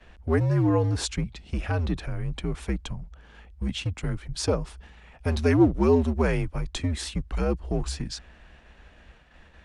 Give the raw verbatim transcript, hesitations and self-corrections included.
When they were on the street, he handed her into a phaeton, which he drove himself, and they were whirled away by two superb horses.